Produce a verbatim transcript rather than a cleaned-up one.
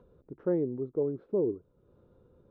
The train was going slowly.